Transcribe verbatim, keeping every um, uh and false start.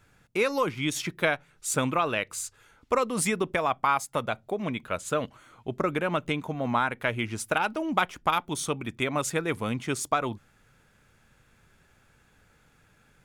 e Logística Sandro Alex. Produzido pela pasta da comunicação, o programa tem como marca registrada um bate-papo sobre temas relevantes para o